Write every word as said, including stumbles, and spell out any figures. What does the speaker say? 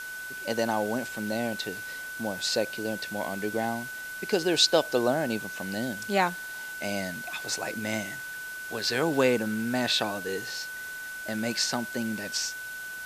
And then I went from there into more secular, into more underground, because there's stuff to learn even from them. Yeah. And I was like, man, was there a way to mesh all this and make something that's